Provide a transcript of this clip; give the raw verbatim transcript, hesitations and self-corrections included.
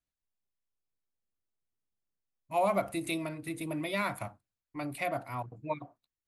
เพราะว่าแบบจริงๆมันจริงๆมันไม่ยากครับมันแค่แบบเอาพวก